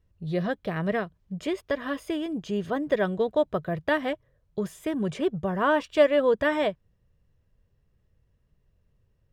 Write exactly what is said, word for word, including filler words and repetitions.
यह कैमरा जिस तरह से इन जीवंत रंगों को पकड़ता है उससे मुझे बड़ा आश्चर्य होता है।